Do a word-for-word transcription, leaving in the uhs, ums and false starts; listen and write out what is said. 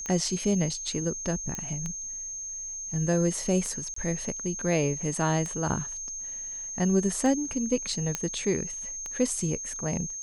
As she finished, she looked up at him, and though his face was perfectly grave, his eyes laughed, and with a sudden conviction of the truth, Christie exclaimed,